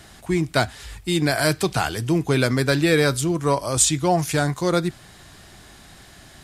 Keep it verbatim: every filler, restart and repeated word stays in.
quinta in eh, totale. Dunque il medagliere azzurro eh, si gonfia ancora di più.